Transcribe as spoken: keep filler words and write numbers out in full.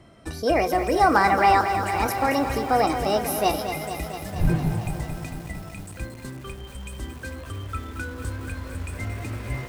Here is a real monorail transporting people in a big city.